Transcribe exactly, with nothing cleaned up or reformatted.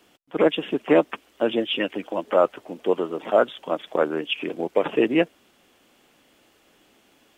Durante esse tempo, a gente entra em contato com todas as rádios com as quais a gente firmou parceria